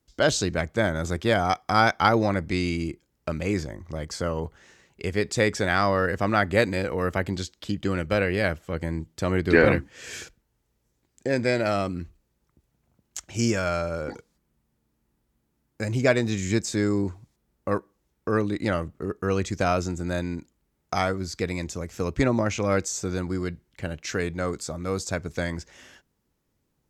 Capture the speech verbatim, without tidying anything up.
especially back then. I was like, yeah, I, I want to be amazing. Like, so if it takes an hour, if I'm not getting it, or if I can just keep doing it better, yeah, fucking tell me to do yeah. it better. And then um, he uh, then he got into jiu-jitsu or early, you know, early two thousands, and then I was getting into like Filipino martial arts. So then we would kind of trade notes on those type of things.